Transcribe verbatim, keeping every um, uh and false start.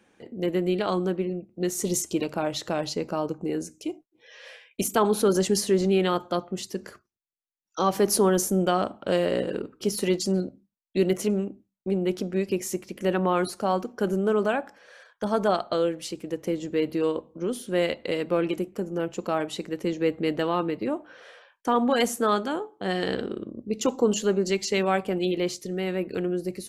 nedeniyle alınabilmesi riskiyle karşı karşıya kaldık ne yazık ki. İstanbul Sözleşmesi sürecini yeni atlatmıştık. Afet sonrasında e, ki sürecin yönetimindeki büyük eksikliklere maruz kaldık. Kadınlar olarak daha da ağır bir şekilde tecrübe ediyoruz ve e, bölgedeki kadınlar çok ağır bir şekilde tecrübe etmeye devam ediyor. Tam bu esnada e, birçok konuşulabilecek şey varken iyileştirmeye ve önümüzdeki